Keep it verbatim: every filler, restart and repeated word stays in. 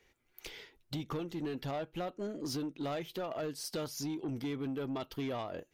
Die Kontinentalplatten sind leichter als das sie umgebende Material.